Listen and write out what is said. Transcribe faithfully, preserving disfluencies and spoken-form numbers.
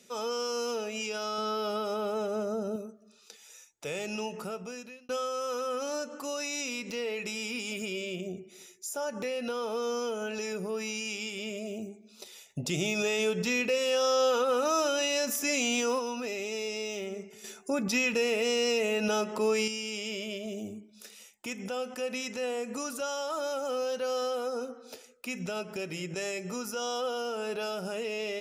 आया तैनू खबर ना कोई जेड़ी साडे नाल होई जिवें उजड़िया असीं उवें उजड़े ना कोई किद्दां करी दे गुजारा किद्दां करी दे गुजारा है